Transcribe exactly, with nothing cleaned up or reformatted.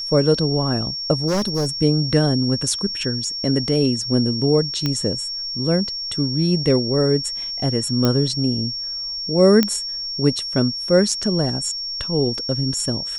for a little while of what was being done with the scriptures in the days when the Lord Jesus learnt to read their words at his mother's knee, words which from first to last told of himself.